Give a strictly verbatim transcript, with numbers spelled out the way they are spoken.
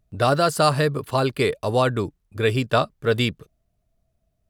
Dadasaheb Phalke award గ్రహీత ప్రదీప్.